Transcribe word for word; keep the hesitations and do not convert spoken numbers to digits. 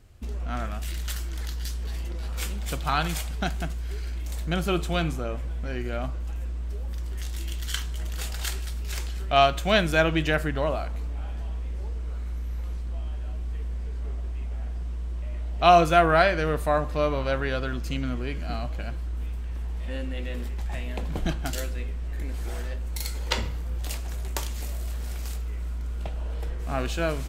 I don't know. Tapani? Minnesota Twins, though. There you go. Uh, Twins, that'll be Jeffrey Dorlock. Oh, is that right? They were a farm club of every other team in the league? Oh, okay. And they didn't pay him, or they couldn't afford it. Oh, we should have